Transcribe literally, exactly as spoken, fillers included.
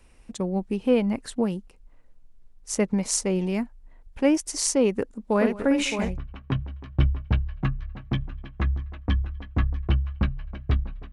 will be here next week," said Miss Celia, pleased to see that the boy appreciated